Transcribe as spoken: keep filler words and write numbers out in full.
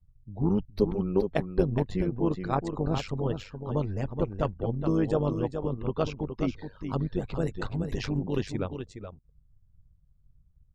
গুরুত্বপূর্ণ একটা নথির উপর কাজ করার সময় আমার ল্যাপটপটা বন্ধ হয়ে যাওয়ার লক্ষণ প্রকাশ করতেই আমি তো একেবারে ঘামতে শুরু করেছিলাম।